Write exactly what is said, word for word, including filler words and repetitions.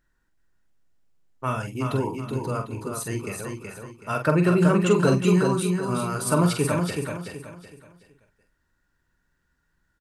हाँ, ये तो ये तो आप बिल्कुल सही कह रहे हो। कभी कभी हम जो गलती है वो अ, समझ के करते हैं।